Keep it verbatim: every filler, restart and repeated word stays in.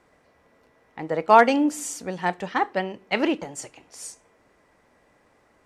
And the recordings will have to happen every ten seconds.